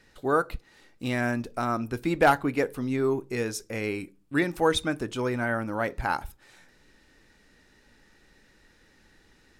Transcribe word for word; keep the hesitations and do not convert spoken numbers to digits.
work. And um, the feedback we get from you is a reinforcement that Julie and I are on the right path.